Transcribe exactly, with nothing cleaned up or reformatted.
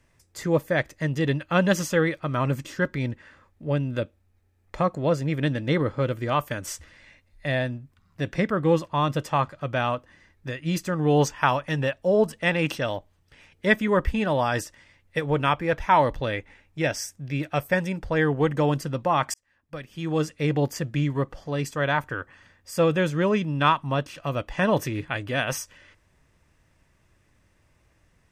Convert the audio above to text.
to effect and did an unnecessary amount of tripping when the puck wasn't even in the neighborhood of the offense. And the paper goes on to talk about the Eastern rules, how in the old N H L, if you were penalized, it would not be a power play. Yes, the offending player would go into the box, but he was able to be replaced right after. So there's really not much of a penalty, I guess.